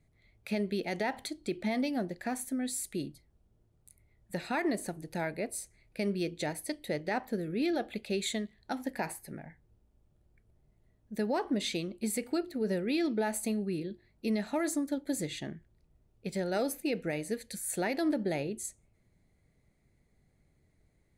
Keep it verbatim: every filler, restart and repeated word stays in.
can be adapted depending on the customer's speed. The hardness of the targets can be adjusted to adapt to the real application of the customer. The Watt machine is equipped with a real blasting wheel in a horizontal position. It allows the abrasive to slide on the blades